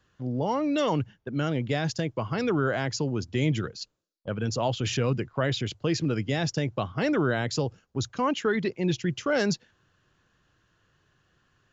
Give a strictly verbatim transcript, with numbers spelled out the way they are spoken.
long known that mounting a gas tank behind the rear axle was dangerous. Evidence also showed that Chrysler's placement of the gas tank behind the rear axle was contrary to industry trends,